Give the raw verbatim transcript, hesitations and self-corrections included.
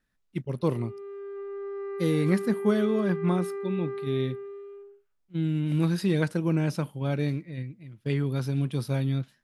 y por turno. Eh, en este juego es más como que, mm, no sé si llegaste alguna vez a jugar en, en- en Facebook hace muchos años.